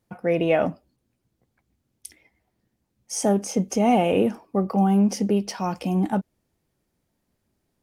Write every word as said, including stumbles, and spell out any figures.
Radio. So today we're going to be talking about